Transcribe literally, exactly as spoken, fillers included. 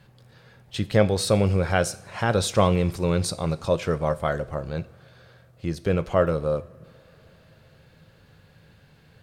Chief Campbell is someone who has had a strong influence on the culture of our fire department. He's been a part of a